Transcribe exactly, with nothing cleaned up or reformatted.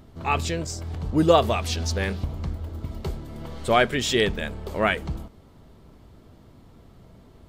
Options. We love options, man. So I appreciate that. All right.